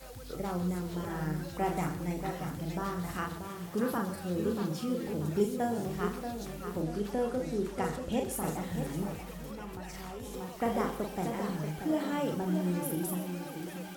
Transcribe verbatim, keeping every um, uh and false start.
เรานำมาประดับในอากาศกันบ้างนะคะคุณผู้ฟังเคยได้ยินชื่อผงกลิตเตอร์ไหมคะผงกลิตเตอร์ก็คือกากเพชรใส่อาหารประดับตกแต่งอาหารเพื่อให้มันมีสีสัน